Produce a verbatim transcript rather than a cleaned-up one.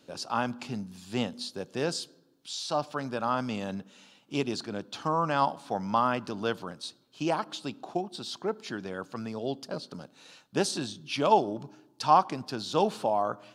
Yes, I'm convinced that this suffering that I'm in, it is going to turn out for my deliverance. He actually quotes a scripture there from the Old Testament. This is Job talking to Zophar,